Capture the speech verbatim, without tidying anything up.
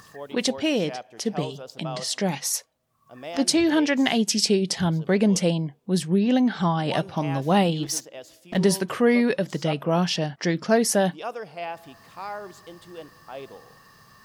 which appeared to be in distress. The two hundred eighty-two ton brigantine was reeling high upon the waves, and as the crew of the Dei Gratia drew closer, the other half he carves into an idol.